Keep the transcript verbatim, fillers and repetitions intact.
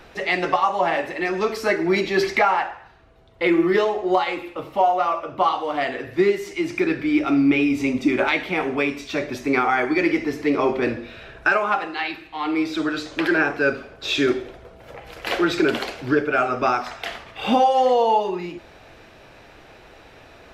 and the bobbleheads, and it looks like we just got a real life Fallout bobblehead. This is gonna be amazing, dude. I can't wait to check this thing out. All right, we gotta get this thing open. I don't have a knife on me, so we're just, we're gonna have to shoot. We're just gonna rip it out of the box. Holy